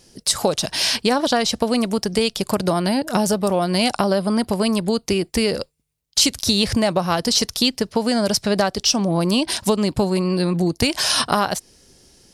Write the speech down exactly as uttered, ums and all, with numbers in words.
хоче. Я вважаю, що повинні бути деякі кордони, заборони, але вони повинні бути ти чіткі, їх небагато, чіткі, ти повинен розповідати, чому вони, вони повинні бути.